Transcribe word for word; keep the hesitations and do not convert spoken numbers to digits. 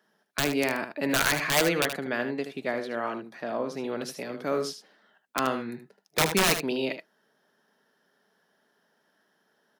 I, yeah, and I highly recommend if you guys are on pills and you want to stay on pills, um, don't be like me.